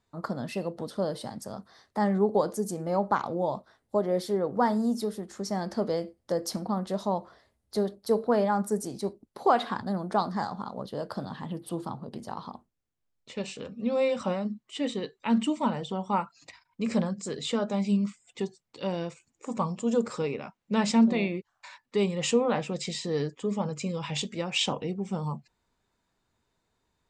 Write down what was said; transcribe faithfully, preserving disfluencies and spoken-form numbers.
可能是一个不错的选择。但如果自己没有把握，或者是万一就是出现了特别的情况之后，就就会让自己就破产那种状态的话，我觉得可能还是租房会比较好。确实，因为好像确实按租房来说的话，你可能只需要担心就呃付房租就可以了。那相对对，于对你的收入来说，其实租房的金额还是比较少的一部分哈。